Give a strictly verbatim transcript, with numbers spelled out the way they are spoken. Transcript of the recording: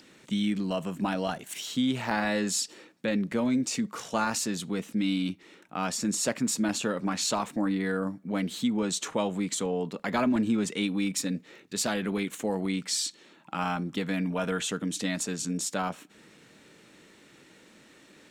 the love of my life. He has been going to classes with me uh, since second semester of my sophomore year when he was twelve weeks old. I got him when he was eight weeks and decided to wait four weeks um, given weather circumstances and stuff.